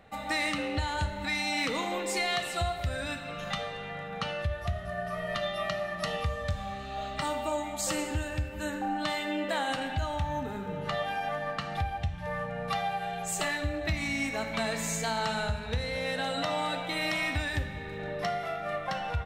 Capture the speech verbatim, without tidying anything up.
Den nat vi, hun ser så født. Og hvor ser røven länder domen, sen blir att dessa